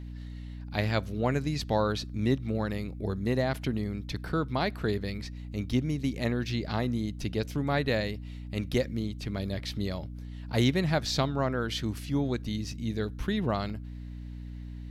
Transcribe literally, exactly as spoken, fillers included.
I have one of these bars mid-morning or mid-afternoon to curb my cravings and give me the energy I need to get through my day and get me to my next meal. I even have some runners who fuel with these either pre-run